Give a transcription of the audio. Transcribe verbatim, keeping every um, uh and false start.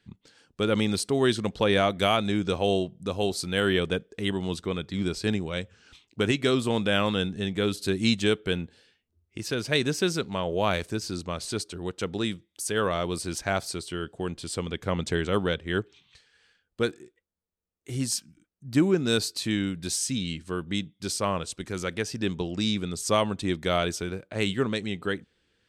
But I mean, the story's going to play out. God knew the whole the whole scenario that Abram was going to do this anyway. But he goes on down and, and goes to Egypt, and he says, hey, this isn't my wife. This is my sister, which I believe Sarai was his half-sister, according to some of the commentaries I read here. But he's doing this to deceive or be dishonest because I guess he didn't believe in the sovereignty of God. He said, hey, you're going to make me a great